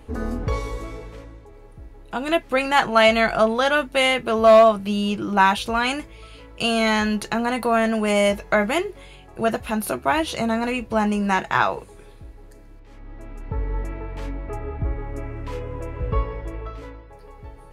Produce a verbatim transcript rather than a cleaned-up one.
I'm gonna bring that liner a little bit below the lash line, and I'm gonna go in with Urban with a pencil brush, and I'm gonna be blending that out.